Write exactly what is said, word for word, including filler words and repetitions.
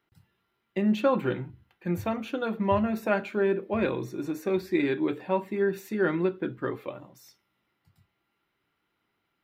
In children, consumption of monosaturated oils is associated with healthier serum lipid profiles.